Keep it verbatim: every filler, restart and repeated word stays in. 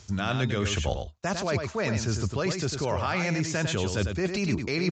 Non-negotiable. That's why Quince is the place to score high-end essentials at fifty to eighty